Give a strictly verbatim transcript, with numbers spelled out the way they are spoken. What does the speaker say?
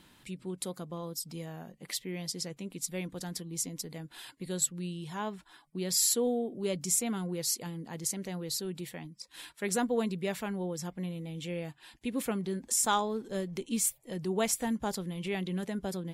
people talk about their experiences, I think it's very important to listen to them, because we have, we are so, we are the same and we are, and at the same time, we are so different. For example, when the Biafran War was happening in Nigeria, people from the south, uh, the east, uh, the western part of Nigeria and the northern part of Nigeria